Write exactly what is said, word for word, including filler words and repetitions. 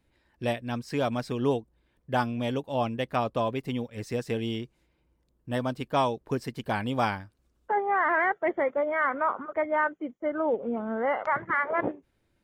และนําเชื้อมาสู่ลูกดังแม่ลูกอ่อนได้กล่าวต่อวิทยุเอเชียเสรีในวันที่เก้าพฤศจิกายนนี้ว่าก็ยากไปใส่ก็ยากเนาะมันก็ยามติดใส่ลูกอย่างแหละการหาเงิน